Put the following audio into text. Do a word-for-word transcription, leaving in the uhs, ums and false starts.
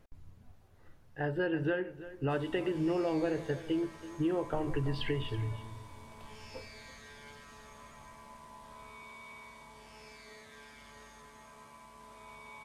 As a result, Logitech is no longer accepting new account registration.